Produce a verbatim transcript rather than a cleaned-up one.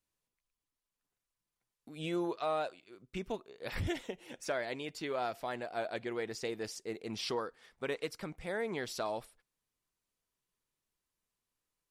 You, uh, people, sorry, I need to uh, find a, a good way to say this in, in short, but it, it's comparing yourself